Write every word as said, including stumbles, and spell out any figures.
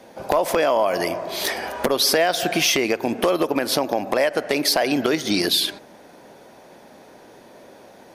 Qual foi a ordem? Processo que chega com toda a documentação completa tem que sair em dois dias.